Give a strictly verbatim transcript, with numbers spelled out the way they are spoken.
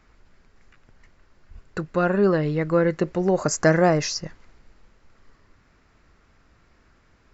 тупорылая я говорю ты плохо стараешься